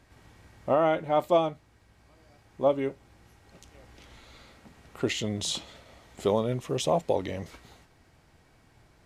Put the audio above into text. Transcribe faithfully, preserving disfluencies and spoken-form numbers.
All right, have fun. Love you. Christian's filling in for a softball game.